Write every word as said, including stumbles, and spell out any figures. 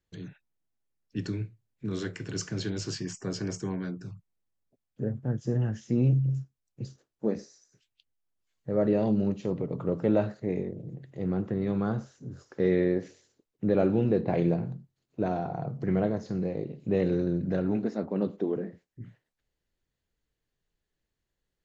Sí. ¿Y tú? No sé qué tres canciones así estás en este momento. Tres canciones así, es- pues he variado mucho, pero creo que las que he mantenido más es que es del álbum de Tyla, la primera canción de, del, del álbum que sacó en octubre.